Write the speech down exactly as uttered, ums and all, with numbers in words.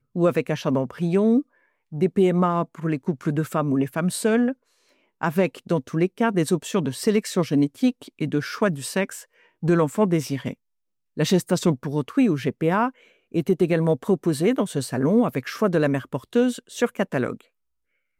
ou avec achat d'embryons, des P M A pour les couples de femmes ou les femmes seules, avec dans tous les cas des options de sélection génétique et de choix du sexe de l'enfant désiré. La gestation pour autrui ou G P A était également proposée dans ce salon avec choix de la mère porteuse sur catalogue.